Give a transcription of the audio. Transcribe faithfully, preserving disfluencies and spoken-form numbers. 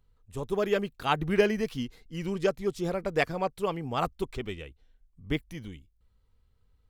যতবারই আমি কাঠবিড়ালি দেখি, ইঁদুর জাতীয় চেহারাটা দেখা মাত্র আমি মারাত্মক ক্ষেপে যাই। ব্যক্তি দুই